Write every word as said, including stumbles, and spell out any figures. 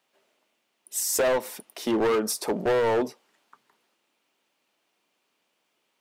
self keywords to world,